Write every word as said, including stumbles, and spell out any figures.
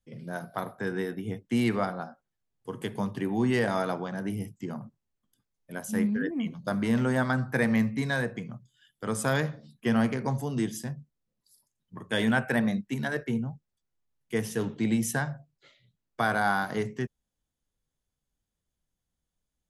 en la parte de digestiva, la, porque contribuye a la buena digestión, el aceite mm. de pino. También lo llaman trementina de pino. Pero sabes que no hay que confundirse, porque hay una trementina de pino que se utiliza para este